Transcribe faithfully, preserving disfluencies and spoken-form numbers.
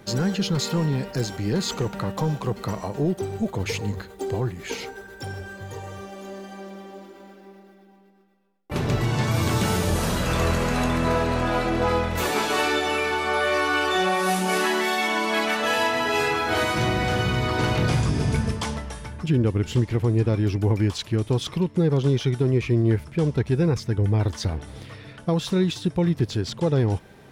znajdziesz na stronie sbs.com.au ukośnik Polish. Dzień dobry, przy mikrofonie Dariusz Buchowiecki. Oto skrót najważniejszych doniesień w piątek jedenastego marca. Australijscy politycy składają